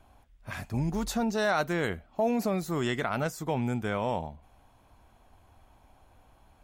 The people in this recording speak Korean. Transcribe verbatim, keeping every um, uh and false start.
아, 농구 천재의 아들 허웅 선수 얘기를 안 할 수가 없는데요.